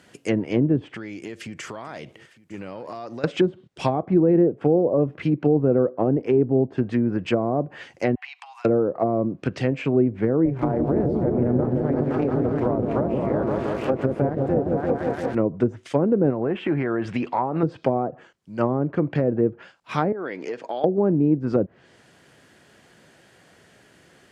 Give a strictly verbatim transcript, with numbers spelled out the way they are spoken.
an industry if you tried. You know, uh, let's just populate it full of people that are unable to do the job and people that are um, potentially very high risk. I mean, I'm not trying to paint with a broad brush here, but the fact that, you know, the fundamental issue here is the on-the-spot, non-competitive hiring. If all one needs is a